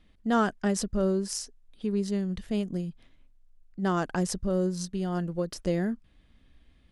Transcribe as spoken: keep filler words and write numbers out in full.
Not, I suppose, he resumed faintly, not, I suppose, beyond what's there?